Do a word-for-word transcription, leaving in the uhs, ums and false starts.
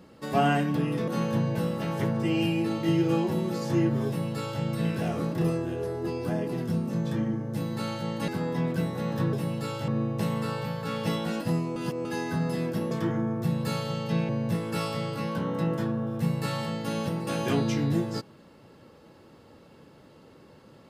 Finally, fifteen below zero, and I was running the wagon too. Now don't you miss